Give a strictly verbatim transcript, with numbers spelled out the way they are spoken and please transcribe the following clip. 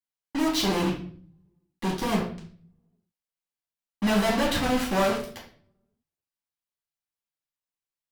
Actually, begin. November twenty-fourth,